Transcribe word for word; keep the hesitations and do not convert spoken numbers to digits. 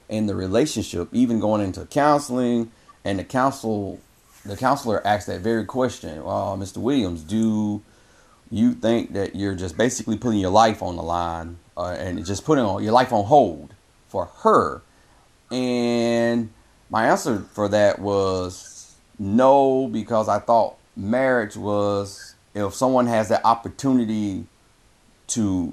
in the relationship, even going into counseling, and the counsel, the counselor asks that very question. Well, Mister Williams, do you think that you're just basically putting your life on the line uh, and just putting on your life on hold for her? And my answer for that was no, because I thought marriage was, if someone has that opportunity to